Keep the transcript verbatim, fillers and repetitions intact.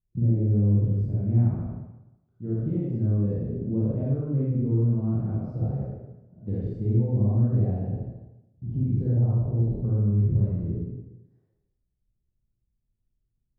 negative emotions coming out. Your kids know that whatever may be going on outside, their stable mom or dad keeps their household firmly planted.